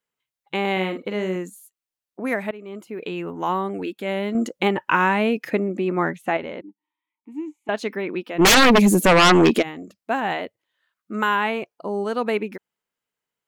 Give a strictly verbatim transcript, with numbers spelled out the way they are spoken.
And it is, we are heading into a long weekend, and I couldn't be more excited. This is such a great weekend, not only because it's a long weekend, but my little baby girl